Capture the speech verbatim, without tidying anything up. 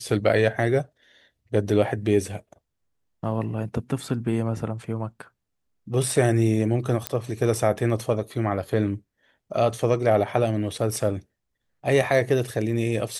تفصل بأي حاجة. بجد الواحد بيزهق. اه والله، انت بتفصل بايه مثلا في يومك؟ بص يعني ممكن اخطف لي كده ساعتين اتفرج فيهم على فيلم. آه، اتفرج لي على حلقة من مسلسل. اي حاجة كده تخليني ايه افصل